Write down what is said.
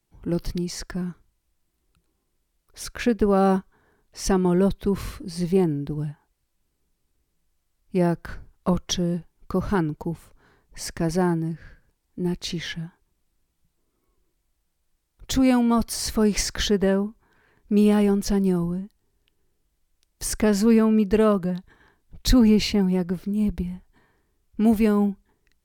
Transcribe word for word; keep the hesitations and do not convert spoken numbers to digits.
lotniska. Skrzydła samolotów zwiędłe, jak oczy kochanków skazanych na ciszę. Czuję moc swoich skrzydeł, mijając anioły. Wskazują mi drogę, czuję się jak w niebie. Mówią: